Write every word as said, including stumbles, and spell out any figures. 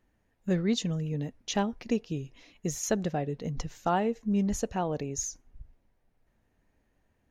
The regional unit Chalkidiki is subdivided into five municipalities.